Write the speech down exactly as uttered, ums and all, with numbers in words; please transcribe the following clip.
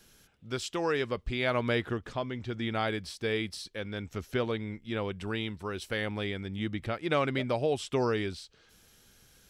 the story of a piano maker coming to the United States and then fulfilling, you know, a dream for his family, and then you become, you know what I mean? The whole story is